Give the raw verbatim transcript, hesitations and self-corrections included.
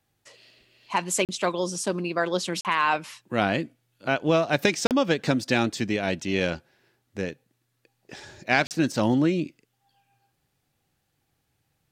have the same struggles as so many of our listeners have. Right. Uh, well, I think some of it comes down to the idea that abstinence only